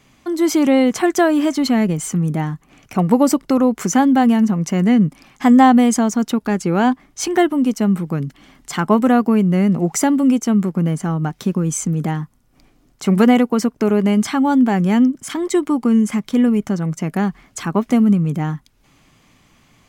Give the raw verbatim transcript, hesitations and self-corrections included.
주시를 철저히 해주셔야겠습니다. 경부고속도로 부산 방향 정체는 한남에서 서초까지와 신갈분기점 부근, 작업을 하고 있는 옥산분기점 부근에서 막히고 있습니다. 중부내륙고속도로는 창원 방향 상주 부근 사 킬로미터 정체가 작업 때문입니다.